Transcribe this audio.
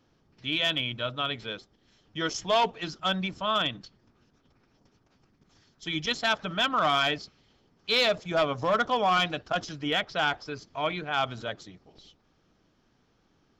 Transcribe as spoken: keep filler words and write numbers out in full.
D N E does not exist. Your slope is undefined. So you just have to memorize, if you have a vertical line that touches the x-axis, all you have is x equals.